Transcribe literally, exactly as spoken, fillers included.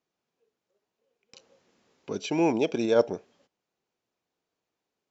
почему мне приятно